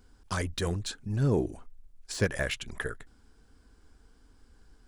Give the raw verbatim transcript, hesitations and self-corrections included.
"I don't know," said Ashton-Kirk.